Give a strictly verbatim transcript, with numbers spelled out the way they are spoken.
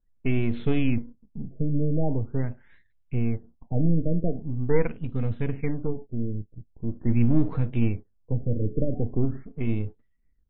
Eh, soy, soy muy malo, o sea, eh, a mí me encanta ver y conocer gente que, que, que dibuja, que, que hace retratos, que es, eh,